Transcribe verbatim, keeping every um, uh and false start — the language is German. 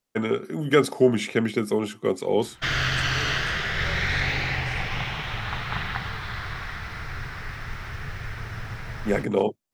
Eine irgendwie ganz komisch, ich kenne mich da jetzt auch nicht so ganz aus. Ja, genau.